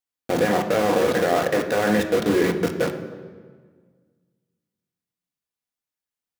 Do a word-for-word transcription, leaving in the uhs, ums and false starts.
teemat päevakorraga ettevalmistatud üritustelt.